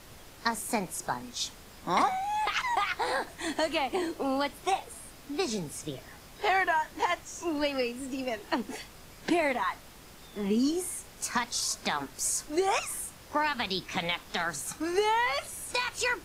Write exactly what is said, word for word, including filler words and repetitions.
A scent sponge. Huh? Okay, what's this? Vision sphere. Peridot, that's... Wait, wait, Steven. Peridot. These? Touch stumps. This? Gravity connectors. This? That's your